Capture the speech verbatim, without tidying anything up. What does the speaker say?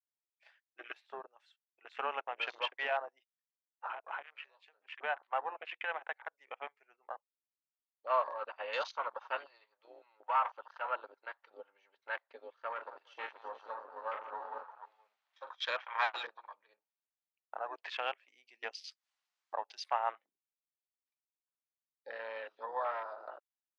للستور نفسه. الستور يقول لك ما مش مش هبيع انا دي حاجه مش مش هبيع. ما بقول لك عشان كده محتاج حد يبقى فاهم في الهدوم. اه اه ده حقيقي يا اسطى. انا بخلي الهدوم وبعرف الخامه اللي بتنكد واللي مش بتنكد والخامه اللي بتشد والخامه. كنت شغال في محل هدوم قبل كده. انا كنت شغال في ايجل يس، او تسمع عنه؟ اللي هو